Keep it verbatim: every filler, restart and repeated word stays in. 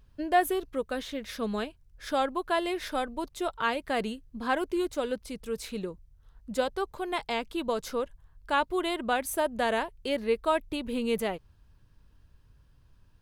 আন্দাজের প্রকাশের সময় সর্বকালের সর্বোচ্চ আয়কারী ভারতীয় চলচ্চিত্র ছিল, যতক্ষণ না একই বছর কাপুরের বরসাত দ্বারা এর রেকর্ডটি ভেঙে যায়।